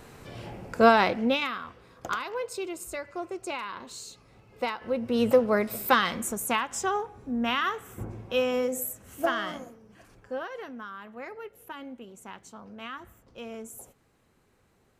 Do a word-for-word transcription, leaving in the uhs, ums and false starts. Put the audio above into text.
Good. Now, I want you to circle the dash. That would be the word fun. So, Satchel, math is fun. fun. Good, Ahmad. Where would fun be, Satchel? Math is